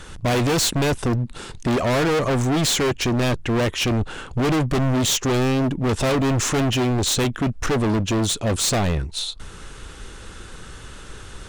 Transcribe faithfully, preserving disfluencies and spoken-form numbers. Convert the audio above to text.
By this method, the ardor of research in that direction would have been restrained without infringing the sacred privileges of science.